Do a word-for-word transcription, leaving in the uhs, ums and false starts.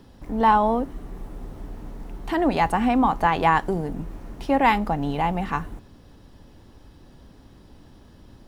แล้วถ้าหนูอยากจะให้หมอจ่ายยาอื่นที่แรงกว่านี้ได้ไหมคะ